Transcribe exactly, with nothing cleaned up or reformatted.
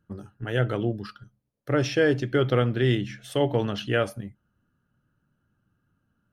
моя голубушка. Прощайте, Петр Андреич, сокол наш ясный.